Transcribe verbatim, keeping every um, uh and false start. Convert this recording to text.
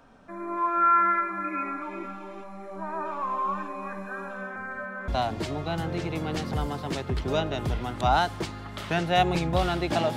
Semoga nanti kirimannya selamat sampai tujuan dan bermanfaat. Dan saya menghimbau nanti kalau